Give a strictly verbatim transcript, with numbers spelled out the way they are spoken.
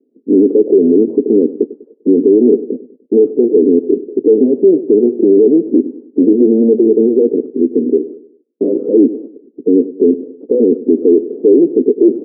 Никакой морской у нас не было места. Но что это означает? Это означает, что в русской революции победили не модернизаторские тенденции, а архаические. Потому что Сталинский и Советский Союз – это общество